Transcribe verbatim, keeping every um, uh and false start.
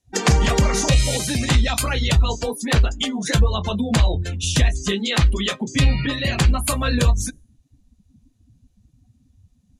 Я прошел полземли, я проехал полсвета и уже было подумал, счастья нету. Я купил билет на самолет.